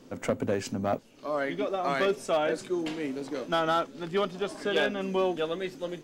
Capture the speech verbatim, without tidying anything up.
of trepidation about. All right, you got that on right. both sides. That's cool with me. Let's go. No, no. Do you want to just sit yeah. in and we'll? Yeah, let me let me